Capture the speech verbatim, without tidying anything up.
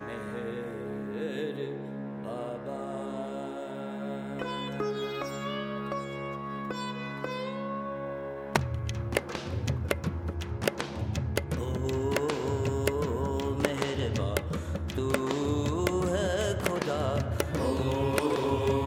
मेहर बाबा। ओ मेहरबा तू है खुदा। ओ